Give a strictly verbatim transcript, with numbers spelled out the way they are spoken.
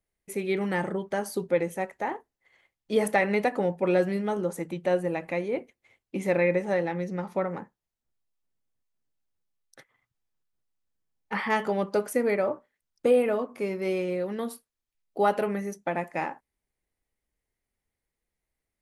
seguir una ruta súper exacta y hasta neta como por las mismas losetitas de la calle y se regresa de la misma forma. Ajá, como toque severo, pero que de unos cuatro meses para acá